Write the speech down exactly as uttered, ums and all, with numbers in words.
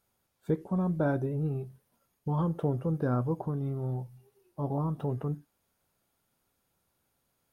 فکر کنم بعد این ما هم تند تند دعوا کنیم و آقا هم تند تند